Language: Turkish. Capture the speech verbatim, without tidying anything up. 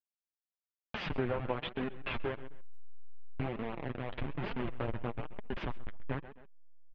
Şimdiden başlayıp işte ondan sonra İzmir'den esasında